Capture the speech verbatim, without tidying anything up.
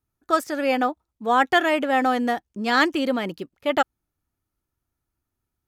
Coaster വേണോ water ride വേണോ എന്ന് ഞാൻ തീരുമാനിക്കും, കേട്ടോ.